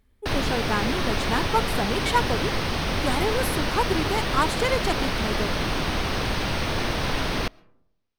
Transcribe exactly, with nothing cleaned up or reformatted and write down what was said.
કુશળતાની રચનાત્મક સમીક્ષા કરી ત્યારે હું સુખદ રીતે આશ્ચર્યચકિત થઈ ગયો.